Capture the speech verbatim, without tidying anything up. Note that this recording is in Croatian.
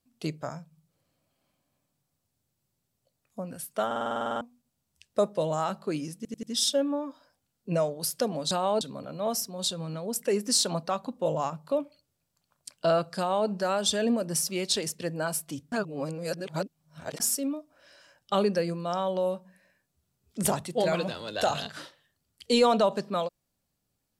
tipa onda sta, pa polako izdišemo na usta, možemo na nos, možemo na usta, izdišemo tako polako kao da želimo da svijeća ispred nas tita, ali da ju malo zatitramo. Obradamo, da. Tako. I onda opet malo